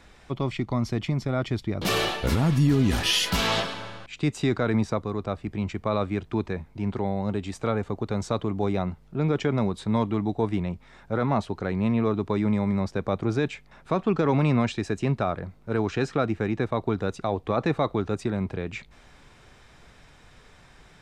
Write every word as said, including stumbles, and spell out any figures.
Molotov și consecințele acestuia. Radio Iași. Știți care mi s-a părut a fi principala virtute dintr-o înregistrare făcută în satul Boian, lângă Cernăuț, nordul Bucovinei, rămas ucrainenilor după iunie o mie nouă sute patruzeci? Faptul că românii noștri se țin tare, reușesc la diferite facultăți, au toate facultățile întregi,